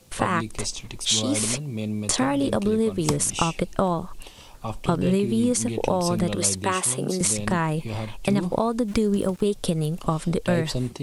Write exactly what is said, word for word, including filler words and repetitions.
fact, she's entirely oblivious of it all, oblivious of all that was passing in the sky and of all the dewy awakening of the earth.